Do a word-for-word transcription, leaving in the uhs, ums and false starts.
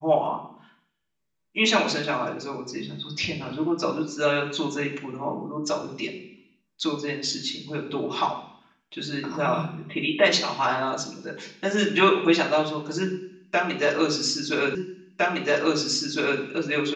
哇！因为像我生小孩的时候，我自己想说，天哪！如果早就知道要做这一步的话，我都早一点做这件事情会有多好。就是你知道体力带小孩啊什么的，但是你就回想到说，可是当你在二十四岁，当你在二十四岁、二二十六岁